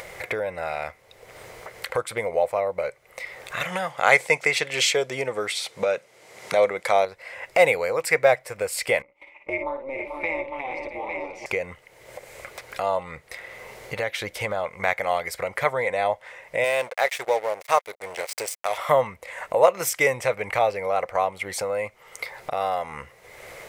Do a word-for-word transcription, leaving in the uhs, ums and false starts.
during uh, Perks of Being a Wallflower, but I don't know. I think they should have just shared the universe, but that would have caused... Anyway, let's get back to the skin. Mark made a fantastic skin. Um, it actually came out back in August, but I'm covering it now. And actually, while we're on the topic of injustice, um, a lot of the skins have been causing a lot of problems recently. Um,